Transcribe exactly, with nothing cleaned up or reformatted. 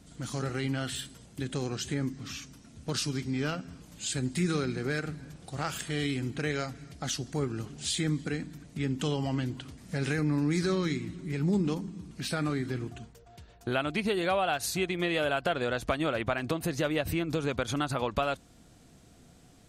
mejores reinas de todos los tiempos, por su dignidad, sentido del deber, coraje y entrega a su pueblo, siempre y en todo momento. El Reino Unido y, y el mundo están hoy de luto. La noticia llegaba a las siete y media de la tarde, hora española, y para entonces ya había cientos de personas agolpadas